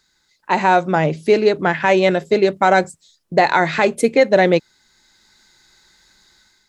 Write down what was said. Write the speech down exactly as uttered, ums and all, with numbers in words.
I have my affiliate, my high-end affiliate products that are high ticket that I make.